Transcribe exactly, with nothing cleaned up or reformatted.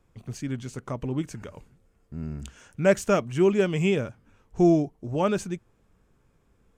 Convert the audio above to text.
conceded just a couple of weeks ago. Mm. Next up, Julia Mejia, who won the city